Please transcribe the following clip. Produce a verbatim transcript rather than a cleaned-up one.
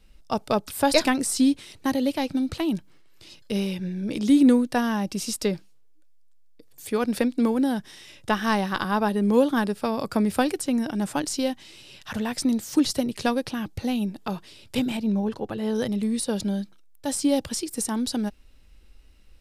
Og, og første ja. gang sige, nej, der ligger ikke nogen plan. Øhm, lige nu, der de sidste fjorten femten måneder, der har jeg arbejdet målrettet for at komme i Folketinget, og når folk siger, har du lagt sådan en fuldstændig klokkeklar plan, og hvem er din målgruppe, og lavet analyser og sådan noget, der siger jeg præcis det samme som